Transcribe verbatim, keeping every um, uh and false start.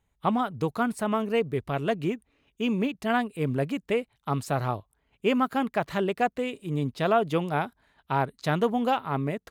ᱟᱢᱟᱜ ᱫᱳᱠᱟᱱ ᱥᱟᱢᱟᱝ ᱨᱮ ᱵᱮᱯᱟᱨ ᱞᱟᱹᱜᱤᱫ ᱤᱧ ᱢᱤᱫ ᱴᱟᱲᱟᱝ ᱮᱢ ᱞᱟᱹᱜᱤᱫ ᱛᱮ ᱟᱢ ᱥᱟᱨᱦᱟᱣ ᱾ ᱮᱢ ᱟᱠᱟᱱ ᱠᱟᱛᱷᱟ ᱞᱮᱠᱟᱛᱮ ᱤᱧᱤᱧ ᱪᱟᱞᱟᱣ ᱡᱚᱝᱼᱟ ᱟᱨ ᱪᱟᱸᱫᱚ ᱵᱚᱸᱜᱟ ᱟᱢᱮ